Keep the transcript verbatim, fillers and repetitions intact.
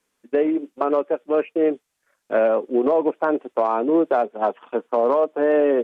دی مناطق داشتیم. اونا گفتن که تا هنوز از از خسارات